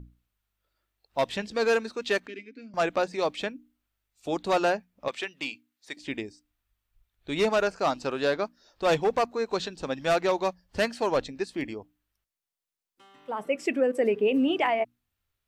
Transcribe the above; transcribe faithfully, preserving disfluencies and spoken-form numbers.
Options में अगर हम इसको चेक करेंगे तो हमारे पास ये ऑप्शन फोर्थ वाला है, ऑप्शन डी सिक्सटी डेज। तो ये हमारा इसका आंसर हो जाएगा। तो आई होप आपको ये क्वेश्चन समझ में आ गया होगा। Thanks for watching this video. Class six से ट्वेल्थ से लेके नीट आई